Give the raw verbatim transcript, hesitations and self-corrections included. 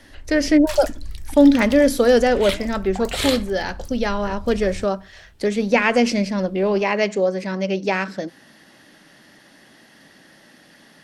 就是那个风团，就是所有在我身上，比如说裤子啊、裤腰啊，或者说就是压在身上的，比如我压在桌子上那个压痕。